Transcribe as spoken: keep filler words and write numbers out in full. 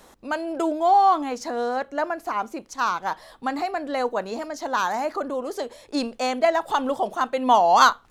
มันดูโง่ไงเชิดแล้วมันสามสิบฉากอ่ะมันให้มันเร็วกว่านี้ให้มันฉลาดและให้คนดูรู้สึกอิ่มเอมได้รับความรู้ของความเป็นหมออ่ะ